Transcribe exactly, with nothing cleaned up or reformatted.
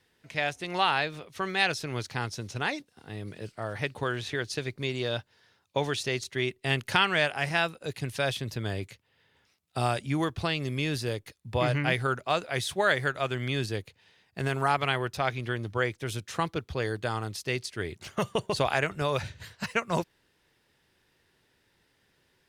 Casting live from Madison, Wisconsin tonight. I am at our headquarters here at Civic Media over State Street. And Conrad, I have a confession to make. Uh, you were playing the music, but mm-hmm. I heard, other, I swear I heard other music. And then Rob and I were talking during the break. There's a trumpet player down on State Street. So I don't know. I don't know.